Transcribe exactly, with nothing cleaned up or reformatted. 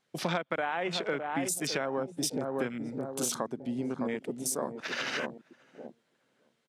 auf eine Häberei ist etwas, das ist auch etwas mit dem, das kann der Beamer nicht oder so.